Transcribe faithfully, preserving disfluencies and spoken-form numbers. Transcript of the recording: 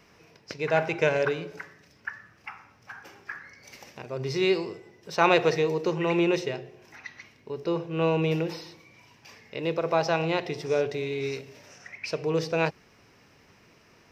sekitar tiga hari. Nah, kondisi sama ya bosku, utuh no minus ya, utuh no minus. Ini perpasangnya dijual di sepuluh setengah.